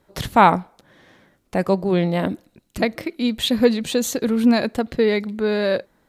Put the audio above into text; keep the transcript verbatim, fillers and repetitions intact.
trwa tak ogólnie. Tak, i przechodzi przez różne etapy jakby